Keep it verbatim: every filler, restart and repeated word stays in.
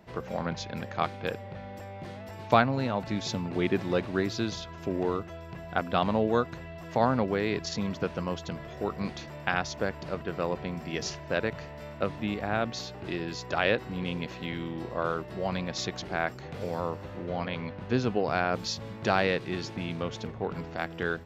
performance in the cockpit. Finally, I'll do some weighted leg raises for abdominal work. Far and away, it seems that the most important aspect of developing the aesthetic of the abs is diet, meaning if you are wanting a six-pack or wanting visible abs, diet is the most important factor